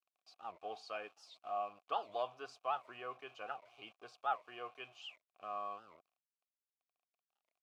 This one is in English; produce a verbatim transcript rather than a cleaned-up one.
on both sides. Um, don't love this spot for Jokic. I don't hate this spot for Jokic. Um,